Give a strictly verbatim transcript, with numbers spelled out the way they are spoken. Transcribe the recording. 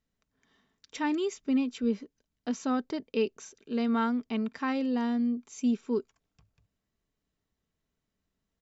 Chinese Spinach with Assorted Eggs Lemang and Kai Lan Seafood